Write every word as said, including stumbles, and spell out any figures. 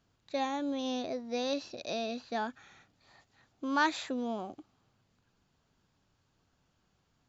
Tell me, this is a mushroom.